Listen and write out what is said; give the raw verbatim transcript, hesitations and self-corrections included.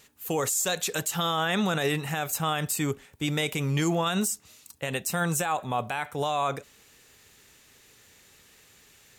for such a time when I didn't have time to be making new ones. And it turns out my backlog